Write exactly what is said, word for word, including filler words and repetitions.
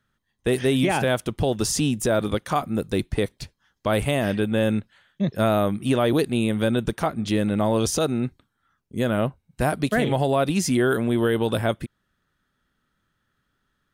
They they used yeah. to have to pull the seeds out of the cotton that they picked by hand, and then um, Eli Whitney invented the cotton gin, and all of a sudden, you know, that became right. a whole lot easier, and we were able to have people.